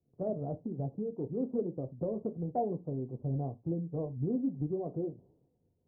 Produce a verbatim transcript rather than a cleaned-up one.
चार राशि राखिएको यो शैली त दर्शकले पाउन सकेको छैन। फिल्म र म्युजिक भिडियोमा क्रेज